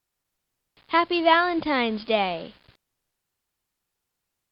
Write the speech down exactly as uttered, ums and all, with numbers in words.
Happy Valentine's Day!